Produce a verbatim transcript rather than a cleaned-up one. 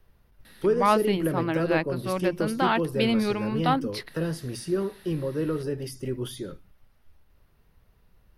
Puede ser Bazı insanlar implementado özellikle con distintos zorladığında tipos artık de benim yorumumdan almacenamiento, çık transmisión y modelos de distribución.